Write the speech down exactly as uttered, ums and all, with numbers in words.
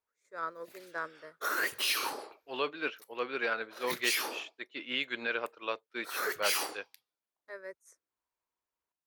şu an o gündemde. Olabilir. Olabilir yani bize o geçmişteki iyi günleri hatırlattığı için belki de. Evet.